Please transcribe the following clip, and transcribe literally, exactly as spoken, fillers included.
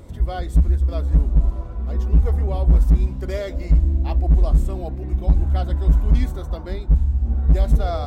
Festivais por esse Brasil. A gente nunca viu algo assim entregue à população, ao público, no caso aqui aos turistas também, dessa